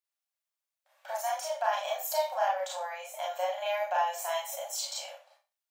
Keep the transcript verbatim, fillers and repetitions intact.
Presented by Instech Laboratories and Veterinary Bioscience Institute.